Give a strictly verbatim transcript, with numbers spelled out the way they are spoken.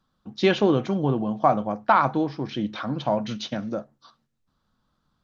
接受的中国的文化的话，大多数是以唐朝之前的。